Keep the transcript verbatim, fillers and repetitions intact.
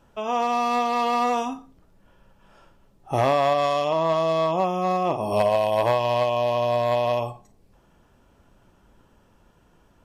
Ah, ah, ah.